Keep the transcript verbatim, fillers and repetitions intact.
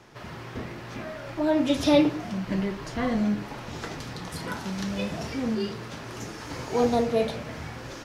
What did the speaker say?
one hundred ten. one hundred ten. one hundred.